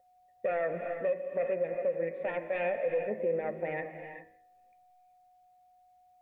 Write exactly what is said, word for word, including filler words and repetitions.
So this represents the root chakra. It is a female plant.